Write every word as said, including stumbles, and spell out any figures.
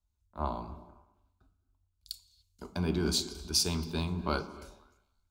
Um, and they do this the same thing, but